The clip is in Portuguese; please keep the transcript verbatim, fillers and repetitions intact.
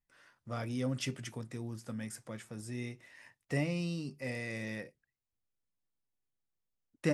Varia um tipo de conteúdo também que você pode fazer. Tem, é,